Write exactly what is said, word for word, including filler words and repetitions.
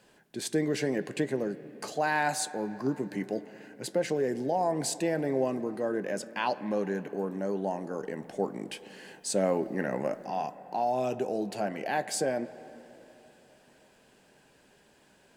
distinguishing a particular class or group of people, especially a long-standing one regarded as outmoded or no longer important. So, you know, uh, odd, old-timey accent,